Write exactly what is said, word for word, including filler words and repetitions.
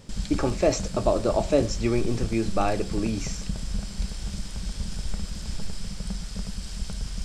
He confessed about the offence during interviews by the police.